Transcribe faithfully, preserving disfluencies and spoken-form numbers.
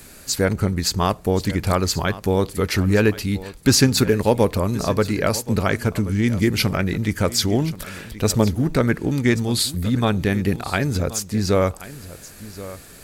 Es werden können wie Smartboard, digitales Whiteboard, Virtual Reality bis hin zu den Robotern, aber die ersten drei Kategorien geben schon eine Indikation, dass man gut damit umgehen muss, wie man denn den Einsatz dieser